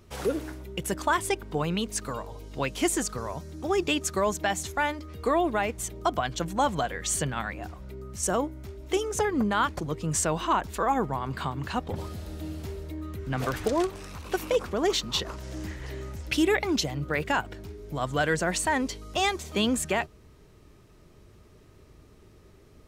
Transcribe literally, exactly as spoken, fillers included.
It's a classic boy meets girl, boy kisses girl, boy dates girl's best friend, girl writes a bunch of love letters scenario. So, things are not looking so hot for our rom-com couple. Number four, the fake relationship. Peter and Jen break up, love letters are sent, and things get